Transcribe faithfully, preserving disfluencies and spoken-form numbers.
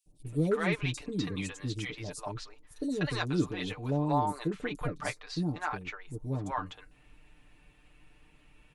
Gravely continued in his duties at Locksley, filling up his leisure with long and frequent practice in archery with Warrenton.